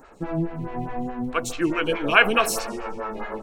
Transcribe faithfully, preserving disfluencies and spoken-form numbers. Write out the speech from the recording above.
But you will enliven us